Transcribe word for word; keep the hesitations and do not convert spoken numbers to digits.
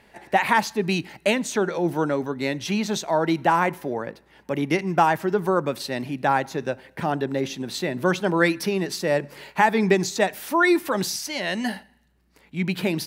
that has to be answered over and over again. Jesus already died for it. But he didn't die for the verb of sin. He died to the condemnation of sin. Verse number eighteen, it said, having been set free from sin, you became